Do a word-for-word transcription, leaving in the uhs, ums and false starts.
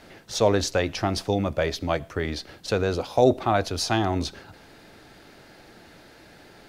solid state transformer based mic pre's. So there's a whole palette of sounds.